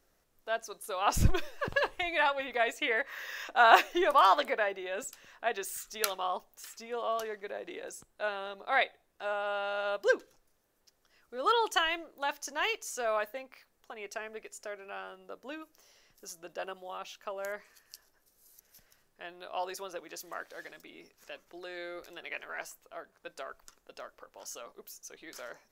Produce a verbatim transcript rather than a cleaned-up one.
That's what's so awesome. Hanging out with you guys here. Uh, you have all the good ideas. I just steal them all. Steal all your good ideas. Um, all right. Uh, blue. We have a little time left tonight, so I think plenty of time to get started on the blue. This is the denim wash color. And all these ones that we just marked are going to be that blue, and then again the rest are the dark, the dark purple. So, oops. So here's our